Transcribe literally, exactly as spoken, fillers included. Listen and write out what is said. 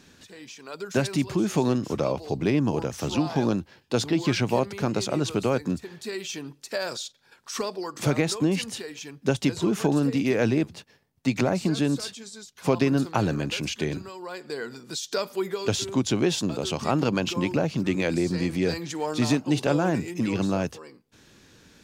Dass die Prüfungen oder auch Probleme oder Versuchungen, das griechische Wort kann das alles bedeuten. Vergesst nicht, dass die Prüfungen, die ihr erlebt, die gleichen sind, vor denen alle Menschen stehen. Das ist gut zu wissen, dass auch andere Menschen die gleichen Dinge erleben wie wir. Sie sind nicht allein in ihrem Leid.